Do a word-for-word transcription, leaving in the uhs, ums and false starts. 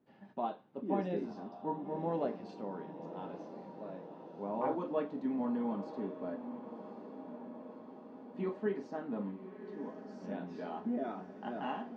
But the point is, is we're, we're more like historians, honestly. Like, well, I would like to do more new ones too, but feel free to send them to us. Yes. And, uh, yeah. yeah.